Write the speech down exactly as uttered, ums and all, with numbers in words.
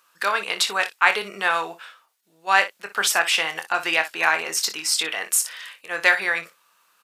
going into it, I didn't know what the perception of the F B I is to these students. You know, they're hearing